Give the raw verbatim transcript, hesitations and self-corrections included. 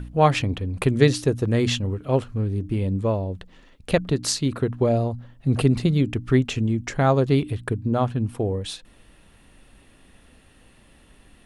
Washington, convinced that the nation would ultimately be involved, kept its secret well and continued to preach a neutrality it could not enforce.